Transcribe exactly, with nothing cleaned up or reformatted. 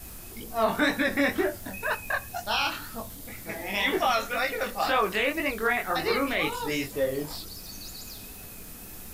Oh. Stop. You paused it. I could have paused. So David and Grant are roommates these days.